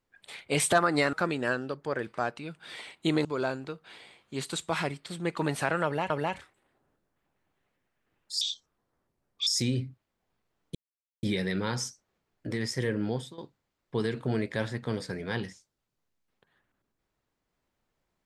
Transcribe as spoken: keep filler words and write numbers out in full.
Esta mañana caminando por el patio y me volando y estos pajaritos me comenzaron a hablar, a hablar. Sí, y además debe ser hermoso poder comunicarse con los animales.